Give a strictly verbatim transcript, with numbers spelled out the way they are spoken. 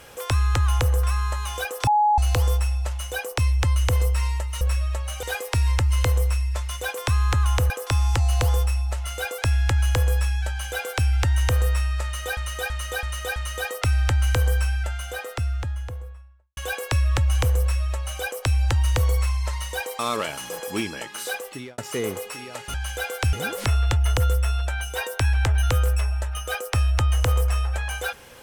R M Remix. Say.